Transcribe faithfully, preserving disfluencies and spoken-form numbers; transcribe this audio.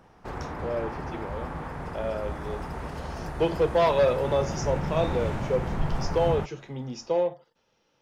Ouais, effectivement. Euh, D'autre part, euh, en Asie centrale, euh, tu as l'Ouzbékistan, le Turkménistan.